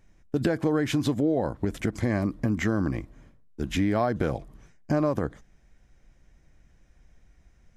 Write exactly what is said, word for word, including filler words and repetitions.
the declarations of war with Japan and Germany, the G I Bill, and other